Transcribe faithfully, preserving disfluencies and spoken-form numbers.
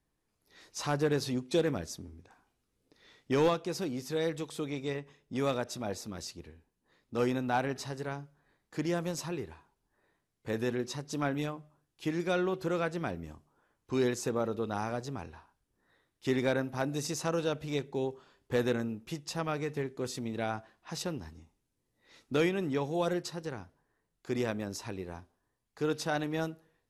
사 절에서 육 절의 말씀입니다. 여호와께서 이스라엘 족속에게 이와 같이 말씀하시기를 너희는 나를 찾으라 그리하면 살리라. 베델을 찾지 말며 길갈로 들어가지 말며 브엘세바로도 나아가지 말라. 길갈은 반드시 사로잡히겠고 베델은 비참하게 될 것임이라 하셨나니 너희는 여호와를 찾으라 그리하면 살리라. 그렇지 않으면